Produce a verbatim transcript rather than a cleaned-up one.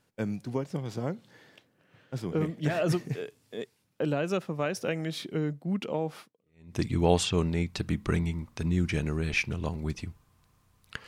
Ähm, du wolltest noch was sagen? Achso, nee. ähm, ja, also äh, Eliza verweist eigentlich äh, gut auf that you also need to be bringing the new generation along with you.